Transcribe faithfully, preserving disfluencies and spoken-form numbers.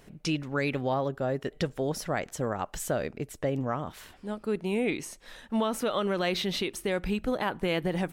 did read a while ago that divorce rates are up, so it's been rough. Not good news. And whilst we're on relationships, there are people out there that have